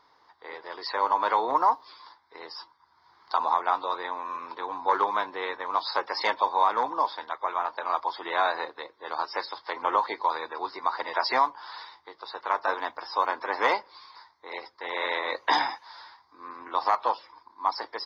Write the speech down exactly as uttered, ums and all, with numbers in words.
eh, del liceo número uno. Es, estamos hablando de un, de un volumen de, de unos setecientos alumnos, en la cual van a tener la posibilidad de, de, de los accesos tecnológicos de, de última generación. Esto se trata de una impresora en tres D. Este, los datos más específicos